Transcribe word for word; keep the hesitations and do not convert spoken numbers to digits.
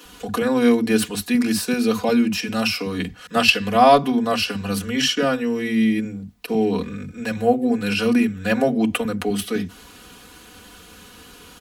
pokrenuli, evo gdje smo stigli sve zahvaljujući našoj, našem radu, našem razmišljanju i to ne mogu, ne želim, ne mogu, to ne postoji.